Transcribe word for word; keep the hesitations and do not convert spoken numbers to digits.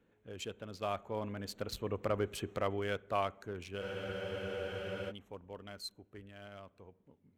že ten zákon Ministerstvo dopravy připravuje tak, že v odborné skupině a toho